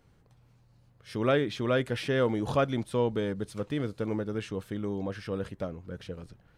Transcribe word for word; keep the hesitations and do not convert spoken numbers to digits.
שאולי, שאולי קשה או מיוחד למצוא בצוותים, וזה תן לומד איזשהו אפילו משהו שהולך איתנו בהקשר הזה.